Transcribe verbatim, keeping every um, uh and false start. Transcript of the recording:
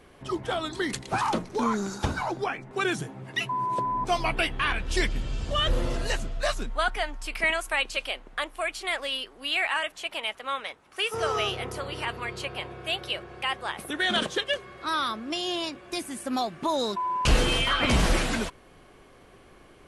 You telling me? What? No, wait, what is it? Talking about they out of chicken. What? Listen, listen. Welcome to Colonel's Fried Chicken. Unfortunately, we are out of chicken at the moment. Please go away until we have more chicken. Thank you. God bless. They ran out of chicken? Oh man, this is some old bull.